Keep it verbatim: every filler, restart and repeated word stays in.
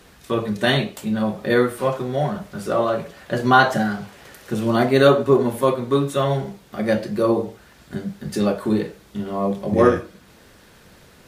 fucking think, you know, every fucking morning. That's all I, that's my time. Because when I get up and put my fucking boots on, I got to go and, until I quit. You know, I, I work. Yeah.